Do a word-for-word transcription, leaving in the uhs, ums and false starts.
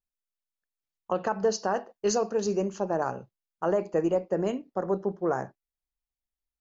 El cap d'Estat és el President Federal, electe directament per vot popular.